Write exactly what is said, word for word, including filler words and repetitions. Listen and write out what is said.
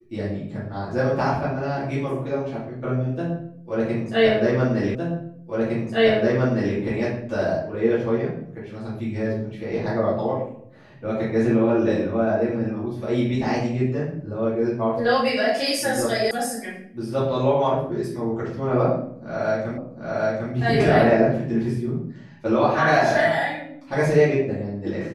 يعني كان مع زي ما انت عارفه ان انا جيمر وكده ومش عارف ايه الكلام من ده. ولكن كان ايوه، دايما ال... ولكن كان ايوه، دايما الامكانيات آه، قليله شويه. ما كانش مثلا في جهاز، ما كانش في اي حاجه يعتبر. اللي هو كان الجهاز اللي هو اللي هو دايما اللي موجود في اي بيت عادي جدا، اللي هو الجهاز المعروف. اللي هو بيبقى كيسة بالظبط. صغيرة بس كده. بالظبط اللي هو معروف باسم ابو كرتونه ده. آه كان آه كان بيجي ايوه، كده عليه ايوه، اعلان في التلفزيون. فاللي هو حاجه عارفاه، ايوه. حاجه سيئه جدا يعني من الاخر.